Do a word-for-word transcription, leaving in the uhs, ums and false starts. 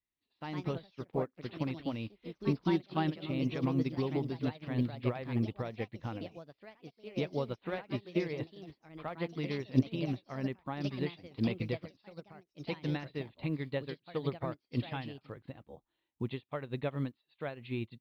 Signposts report for twenty twenty includes climate change among the global business trends driving the project economy. Yet while the threat is serious, project leaders and teams are in a prime position to make a difference. Take the massive Tengger Desert Solar Park in China, for example, which is part of the government's strategy to